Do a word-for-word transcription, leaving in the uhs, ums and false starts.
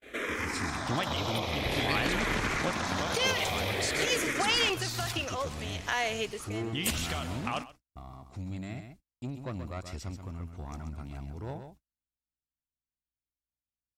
You might need one. What the fuck? Dude, he's waiting to fucking ult me. I hate this game. You just got out. 국민의 인권과 재산권을 보호하는 방향으로